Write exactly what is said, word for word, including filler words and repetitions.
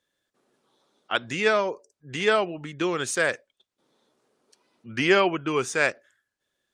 Uh, D L D L will be doing a set. D L would do a set